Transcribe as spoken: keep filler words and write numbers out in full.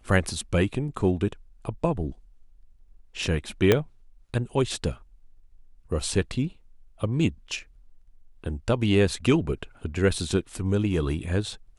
Francis Bacon called it a bubble. Shakespeare, an oyster. Rossetti, a midge. And W S Gilbert addresses it familiarly as